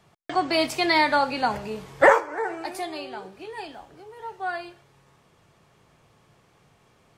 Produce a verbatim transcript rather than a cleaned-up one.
को बेच के नया डॉगी लाऊंगी। अच्छा नहीं लाऊंगी, नहीं लाऊंगी मेरा भाई।